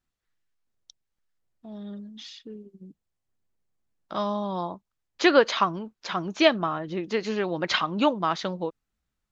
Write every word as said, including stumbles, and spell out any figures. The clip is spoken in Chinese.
嗯，是。哦，这个常常见吗？这这就是我们常用吗？生活。